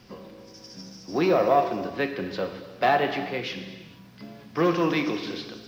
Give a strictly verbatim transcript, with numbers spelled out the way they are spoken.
We are often the victims of bad education, brutal legal systems,